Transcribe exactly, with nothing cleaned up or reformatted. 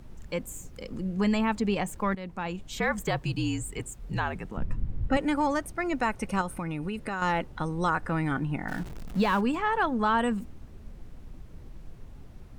It's when they have to be escorted by sheriff's deputies, it's not a good look. But Nicole, let's bring it back to California. We've got a lot going on here. Yeah, we had a lot of